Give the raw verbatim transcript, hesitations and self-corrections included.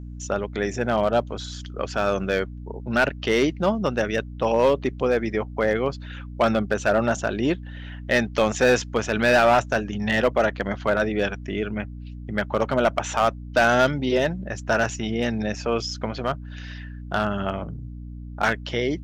a lo que le dicen ahora, pues, o sea, donde un arcade, ¿no? Donde había todo tipo de videojuegos cuando empezaron a salir. Entonces, pues él me daba hasta el dinero para que me fuera a divertirme. Y me acuerdo que me la pasaba tan bien estar así en esos, ¿cómo se llama? Uh, arcade.